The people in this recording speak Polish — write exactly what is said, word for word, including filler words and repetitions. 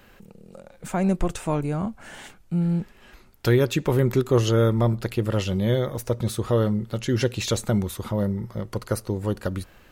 fajne portfolio. To ja ci powiem tylko, że mam takie wrażenie. Ostatnio słuchałem, znaczy już jakiś czas temu słuchałem podcastu Wojtka Bizona